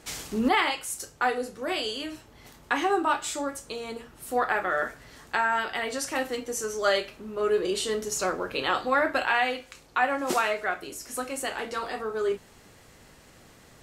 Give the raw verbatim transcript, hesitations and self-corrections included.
Next, I was brave. I haven't bought shorts in forever. Um, and I just kind of think this is like motivation to start working out more, but I I don't know why I grabbed these, because like I said, I don't ever really